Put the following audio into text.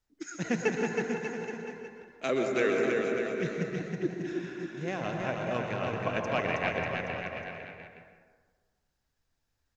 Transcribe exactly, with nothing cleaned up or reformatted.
I was there, there, there, there. Yeah, yeah, oh god, it's probably gonna happen.